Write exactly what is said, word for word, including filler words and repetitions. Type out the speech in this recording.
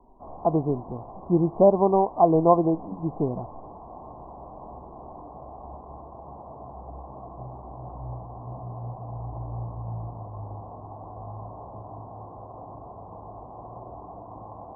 ad esempio, si riservano alle nove di sera.